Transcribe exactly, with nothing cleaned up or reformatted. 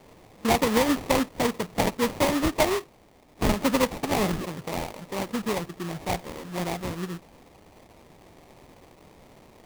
Like a really safe place to practice everything, because it was hard in the fall. So like we feel like it's, you know, whatever, and we just